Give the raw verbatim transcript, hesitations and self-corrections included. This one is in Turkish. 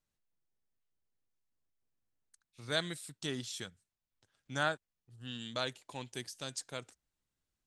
Ramification. Ne? Hmm, belki konteksten çıkartıp